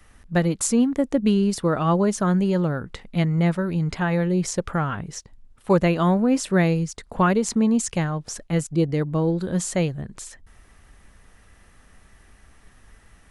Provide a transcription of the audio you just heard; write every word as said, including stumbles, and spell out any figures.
But it seemed that the bees were always on the alert and never entirely surprised, for they always raised quite as many scalps as did their bold assailants.